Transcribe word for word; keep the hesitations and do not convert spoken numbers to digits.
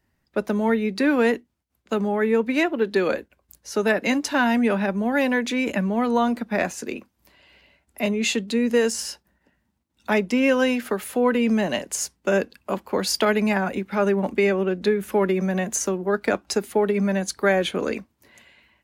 But the more you do it, the more you'll be able to do it, so that in time you'll have more energy and more lung capacity. And you should do this ideally for forty minutes, but of course starting out you probably won't be able to do forty minutes, so work up to forty minutes gradually.